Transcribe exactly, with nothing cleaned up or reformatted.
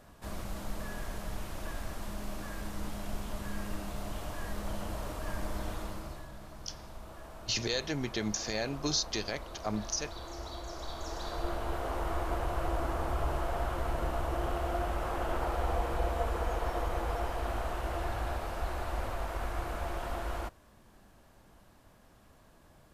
Ich werde mit dem Fernbus direkt am Z